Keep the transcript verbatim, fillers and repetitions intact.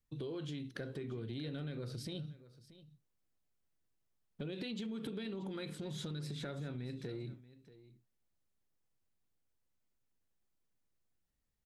Mudou de categoria, né? Um negócio assim? Eu não entendi muito bem, não, como é que funciona esse chaveamento aí.